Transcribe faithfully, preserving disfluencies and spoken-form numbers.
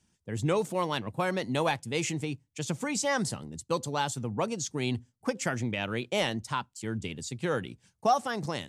There's no foreign line requirement, no activation fee, just a free Samsung that's built to last with a rugged screen, quick charging battery, and top-tier data security. Qualifying plans